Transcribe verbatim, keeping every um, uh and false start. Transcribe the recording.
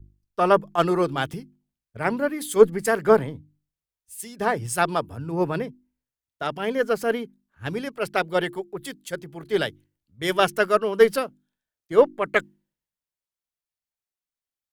तलब अनुरोधमाथि राम्ररी सोचविचार गरेँ। सिधा हिसाबमा भन्नु हो भने तपाईँले जसरी हामीले प्रस्ताव गरेको उचित क्षतिपूर्तिलाई बेवास्ता गर्नुहुँदैछ त्यो पटक